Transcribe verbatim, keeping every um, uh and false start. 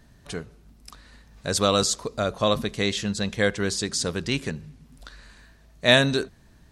as well as uh, qualifications and characteristics of a deacon. And